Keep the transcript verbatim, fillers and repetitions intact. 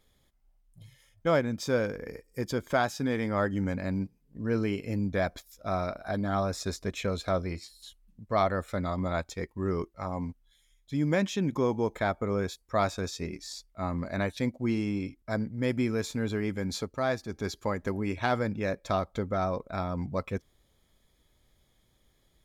No, and it's a it's a fascinating argument and really in-depth uh, analysis that shows how these broader phenomena take root. Um, so you mentioned global capitalist processes, um, and I think we, and maybe listeners are even surprised at this point that we haven't yet talked about um, what gets